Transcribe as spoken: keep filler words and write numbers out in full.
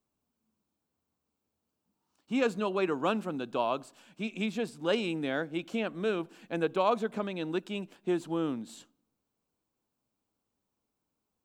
He has no way to run from the dogs. He, he's just laying there. He can't move. And the dogs are coming and licking his wounds.